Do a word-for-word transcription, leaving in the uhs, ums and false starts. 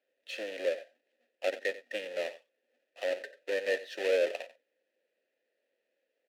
Chile, Argentina, and Venezuela.